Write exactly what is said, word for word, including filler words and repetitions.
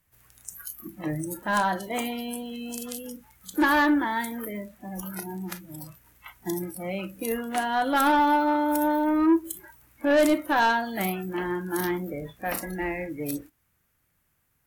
Lay my mind is around and take you along. Pretty Polly, my mind is perfect nervy.